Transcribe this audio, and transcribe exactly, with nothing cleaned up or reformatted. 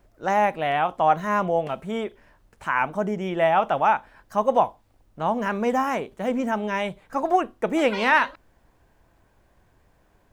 แรกแล้วตอนห้าโมงอ่ะพี่ถามเขาดีๆแล้วแต่ว่าเขาก็บอกน้องงานไม่ได้จะให้พี่ทำไงเขาก็พูดกับพี่อย่างเงี้ย